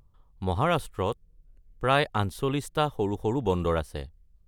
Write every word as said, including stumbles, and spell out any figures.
মহাৰাষ্ট্ৰত প্ৰায় আঠচল্লিশটা সৰু সৰু বন্দৰ আছে।